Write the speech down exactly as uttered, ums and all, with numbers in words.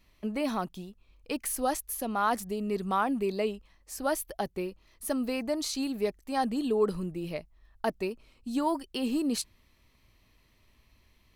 ਮੰਨਦੇ ਹਾਂ ਕਿ ਇੱਕ ਸਵਸਥ ਸਮਾਜ ਦੇ ਨਿਰਮਾਣ ਦੇ ਲਈ ਸਵਸਥ ਅਤੇ ਸੰਵੇਦਨਸ਼ੀਲ ਵਿਅਕਤੀਆਂ ਦੀ ਲੋੜ ਹੁੰਦੀ ਹੈ ਅਤੇ ਯੋਗ ਇਹੀ ਨਿਸ਼